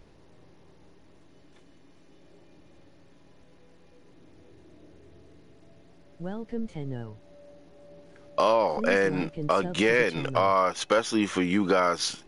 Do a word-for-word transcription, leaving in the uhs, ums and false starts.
Welcome, Tenno. Oh, and again, uh, especially for you guys